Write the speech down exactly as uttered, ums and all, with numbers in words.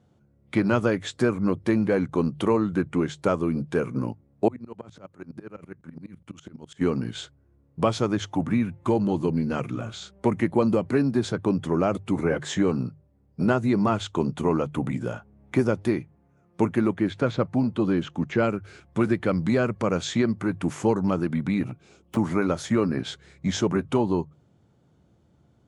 Que nada externo tenga el control de tu estado interno. Hoy no vas a aprender a reprimir tus emociones. Vas a descubrir cómo dominarlas. Porque cuando aprendes a controlar tu reacción, nadie más controla tu vida. Quédate, porque lo que estás a punto de escuchar puede cambiar para siempre tu forma de vivir, tus relaciones y sobre todo,